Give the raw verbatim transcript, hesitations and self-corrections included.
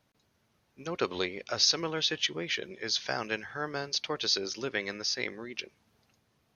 Notably, a similar situation is found in Hermann's tortoises living in the same region.